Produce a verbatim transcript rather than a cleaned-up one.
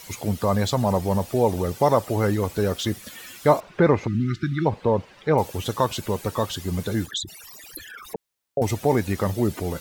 eduskuntaan ja samana vuonna puolueen varapuheenjohtajaksi ja perussuomalaisten johtoon elokuussa kaksituhattakaksikymmentäyksi. Nousu politiikan huipulle